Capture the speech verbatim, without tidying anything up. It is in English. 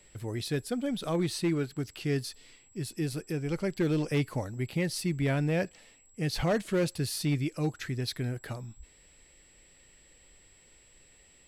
Before he said, sometimes all we see with, with kids is, is they look like they're a little acorn. We can't see beyond that. And it's hard for us to see the oak tree that's going to come.